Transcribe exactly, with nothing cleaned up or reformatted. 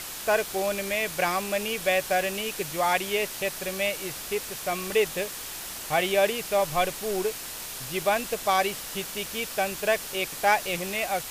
उत्तर कोनमे ब्राह्मणी बैतरणीक ज्वारीय क्षेत्रमे स्थित समृद्ध, हरियरीसँ भरपूर, जीवन्त पारिस्थितिकी तंत्रक एकटा एहने